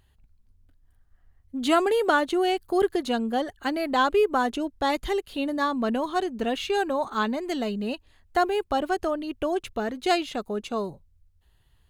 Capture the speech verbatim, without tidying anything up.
જમણી બાજુએ કુર્ગ જંગલ અને ડાબી બાજુ પૈથલ ખીણના મનોહર દૃશ્યોનો આનંદ લઈને તમે પર્વતોની ટોચ પર જઈ શકો છો.